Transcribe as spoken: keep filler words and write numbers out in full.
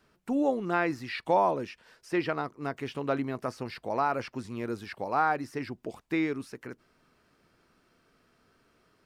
atuam nas escolas, seja na, na questão da alimentação escolar, as cozinheiras escolares, seja o porteiro, o secretário,